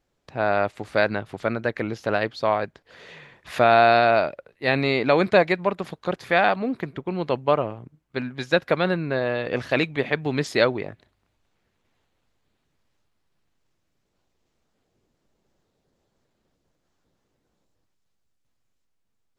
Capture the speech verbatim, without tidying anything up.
ها، فوفانا فوفانا ده كان لسه لعيب صاعد. ف يعني لو انت جيت برضو فكرت فيها ممكن تكون مدبرة، بال- بالذات كمان ان الخليج بيحبوا ميسي قوي يعني.